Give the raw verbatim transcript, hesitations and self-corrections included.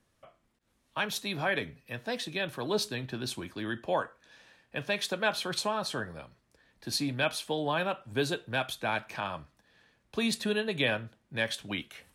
I'm Steve Heiding, and thanks again for listening to this weekly report. And thanks to M E P S for sponsoring them. To see M E P S full lineup, visit M E P S dot com. Please tune in again next week.